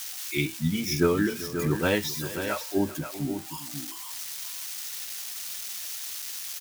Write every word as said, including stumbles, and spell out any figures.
et l'isole du reste de la haute cour.